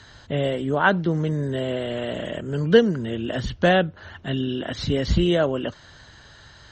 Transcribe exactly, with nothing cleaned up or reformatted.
يعد من من ضمن الأسباب السياسية والاقتصادية